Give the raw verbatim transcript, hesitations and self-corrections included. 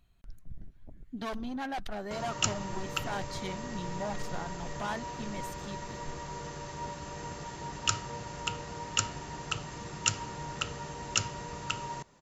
Domina la pradera con huizache, mimosa, nopal y mezquite.